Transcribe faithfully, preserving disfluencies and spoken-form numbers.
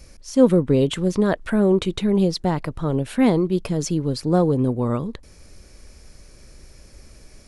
Silverbridge was not prone to turn his back upon a friend because he was low in the world.